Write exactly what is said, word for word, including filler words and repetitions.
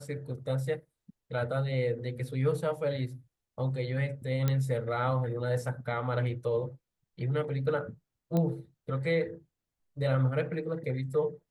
circunstancias, trata de, de que su hijo sea feliz, aunque ellos estén encerrados en una de esas cámaras y todo. Y es una película, uff, creo que de las mejores películas que he visto